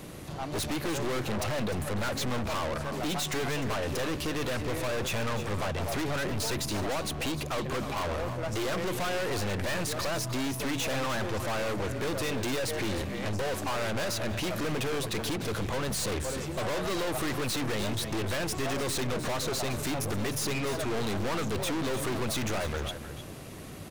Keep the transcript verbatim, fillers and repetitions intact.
The speakers work in tandem for maximum power, each driven by a dedicated amplifier channel providing three hundred sixty watts peak output power. The amplifier is an advanced Class D three-channel amplifier with built-in D S P and both R M S and peak limiters to keep the components safe. Above the low-frequency range, the advanced digital signal processing feeds the mid-signal to only one of the two low-frequency drivers.